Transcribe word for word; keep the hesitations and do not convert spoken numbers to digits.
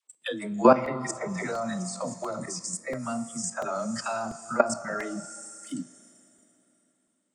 El lenguaje está integrado en el software de sistema instalado en cada Raspberry Pi.